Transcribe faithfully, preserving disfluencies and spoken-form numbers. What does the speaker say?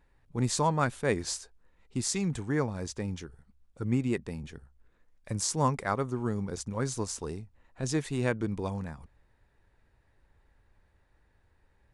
When he saw my face, he seemed to realize danger, immediate danger, and slunk out of the room as noiselessly as if he had been blown out.